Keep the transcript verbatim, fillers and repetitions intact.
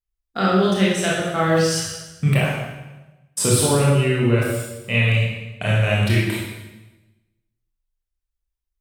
Uh, we'll take separate cars. So Soren, you with Annie, and then Duke.